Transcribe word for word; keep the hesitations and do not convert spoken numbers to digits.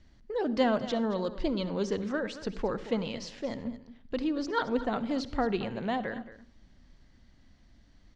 No doubt general opinion was adverse to poor Phineas Finn, but he was not without his party in the matter.